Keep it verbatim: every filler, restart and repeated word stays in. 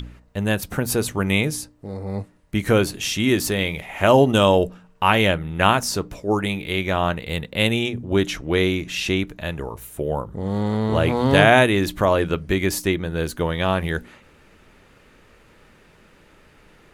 and that's Princess Renee's, mm-hmm. because she is saying, hell no, I am not supporting Aegon in any which way, shape, and or form. Mm-hmm. Like, that is probably the biggest statement that is going on here.